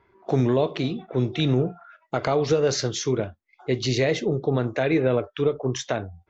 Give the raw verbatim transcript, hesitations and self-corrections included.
Col·loqui continu a causa de censura i exigeix un comentari de lectura constant.